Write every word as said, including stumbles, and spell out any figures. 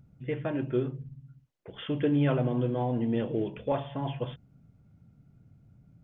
Stéphane Peu pour soutenir l'amendement numéro trois cent soixante.